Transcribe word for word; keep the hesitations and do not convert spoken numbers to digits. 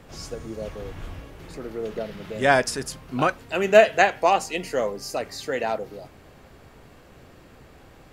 that we've ever sort of really done in the game. Yeah, it's it's much. I mean that that boss intro is like straight out of the